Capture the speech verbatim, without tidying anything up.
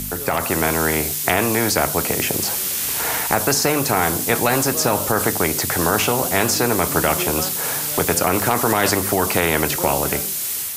documentary, and news applications. At the same time, it lends itself perfectly to commercial and cinema productions with its uncompromising four K image quality.